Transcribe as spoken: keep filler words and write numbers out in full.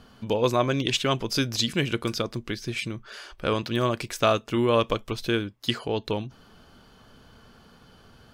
bylo oznámený, ještě mám pocit dřív, než dokonce na tom PlayStationu. Protože on to měl na Kickstarteru, ale pak prostě ticho o tom.